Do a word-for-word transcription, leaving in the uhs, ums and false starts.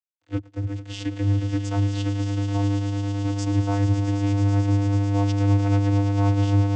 Schickende Distanz, Schickende Willkommen, nutzen die beiden Gelegenheiten, Vorstellung einer demokratischen